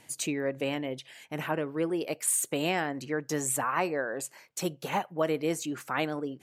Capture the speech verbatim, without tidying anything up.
to your advantage and how to really expand your desires to get what it is you finally